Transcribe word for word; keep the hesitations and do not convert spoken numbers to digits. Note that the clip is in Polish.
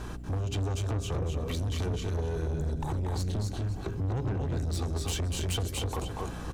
Możecie zaczynać w biznesie kucharskim model biznesowy przyjęty przez przykład.